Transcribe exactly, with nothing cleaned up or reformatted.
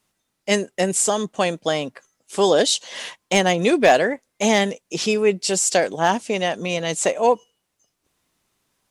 and, and some point blank foolish. And I knew better. And he would just start laughing at me and I'd say, oh,